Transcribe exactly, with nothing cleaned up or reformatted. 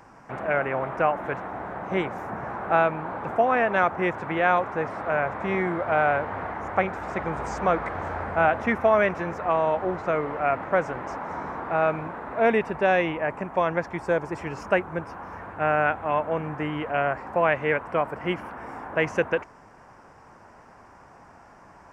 Earlier on Dartford Heath. Um, the fire now appears to be out. There's a few uh, faint signals of smoke. Uh, two fire engines are also uh, present. Um, earlier today, uh, Kent Fire and Rescue Service issued a statement uh, on the uh, fire here at Dartford Heath. They said that